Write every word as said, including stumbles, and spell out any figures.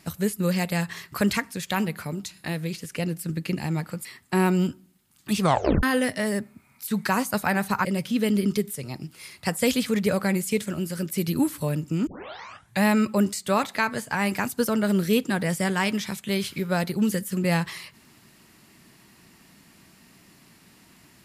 auch wissen, woher der Kontakt zustande kommt, äh, will ich das gerne zum Beginn einmal kurz. Ähm, ich war mal äh, zu Gast auf einer Veranstaltung Energiewende in Ditzingen. Tatsächlich wurde die organisiert von unseren C D U-Freunden. Ähm, und dort gab es einen ganz besonderen Redner, der sehr leidenschaftlich über die Umsetzung der